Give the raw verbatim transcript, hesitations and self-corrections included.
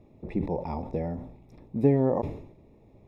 people out there. There are